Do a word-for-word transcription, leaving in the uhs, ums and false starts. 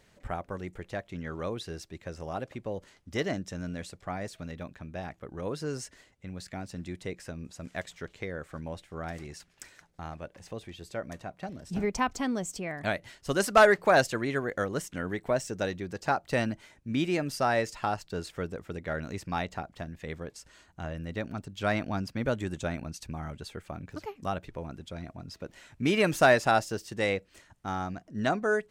properly protecting your roses, because a lot of people didn't, and then they're surprised when they don't come back. But roses in Wisconsin do take some some extra care for most varieties. Uh, but I suppose we should start my top ten list. You have huh? your top ten list here. All right. So this is by request. A reader or listener requested that I do the top ten medium-sized hostas for the for the garden, at least my top ten favorites. Uh, and they didn't want the giant ones. Maybe I'll do the giant ones tomorrow just for fun, because okay. a lot of people want the giant ones. But medium-sized hostas today. Um, number